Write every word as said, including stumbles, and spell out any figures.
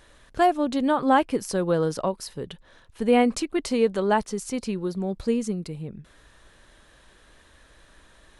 Clervaux did not like it so well as Oxford, for the antiquity of the latter city was more pleasing to him.